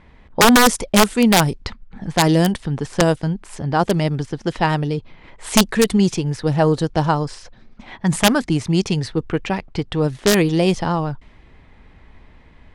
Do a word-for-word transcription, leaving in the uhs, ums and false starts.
Almost every night, as I learned from the servants and other members of the family, secret meetings were held at the house, and some of these meetings were protracted to a very late hour.